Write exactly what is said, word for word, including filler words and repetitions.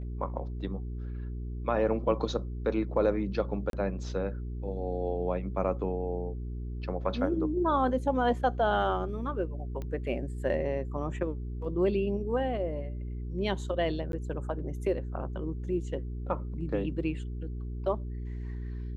Ma ottimo. Ma era un qualcosa per il quale avevi già competenze o hai imparato, diciamo, facendo? No, diciamo è stata non avevo competenze, conoscevo due lingue, mia sorella invece lo fa di mestiere, fa la traduttrice Ah, di ok. libri soprattutto,